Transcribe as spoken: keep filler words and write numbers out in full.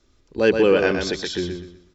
Light blue at M six soon.